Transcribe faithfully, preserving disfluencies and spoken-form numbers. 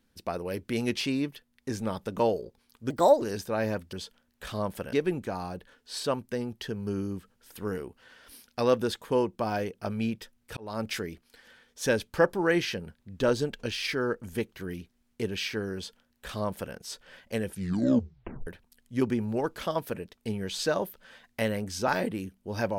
By the way, being achieved is not the goal. The goal is that I have just confidence, giving God something to move through. I love this quote by Amit Kalantri. It says, preparation doesn't assure victory, it assures confidence. And if you're prepared, you'll be more confident in yourself, and anxiety will have a